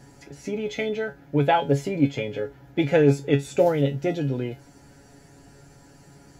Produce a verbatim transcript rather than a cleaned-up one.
C D changer without the C D changer because it's storing it digitally